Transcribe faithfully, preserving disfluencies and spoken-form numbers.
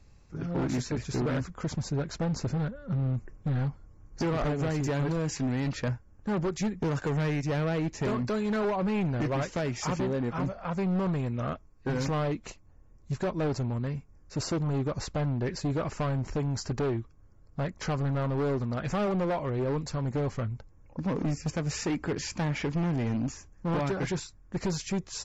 Uh, it's just about Christmas is expensive, isn't it? And you know, you're like a radio mercenary, ain't you? No, but you, you're like a radio A team. Don't, don't you know what I mean? Though, you'd like face having, if having, having money in that, yeah. It's like you've got loads of money, so suddenly you've got to spend it. So you've got to find things to do, like travelling around the world and that. If I won the lottery, I wouldn't tell my girlfriend. What? You just have a secret stash of millions? Well, like ju just because she'd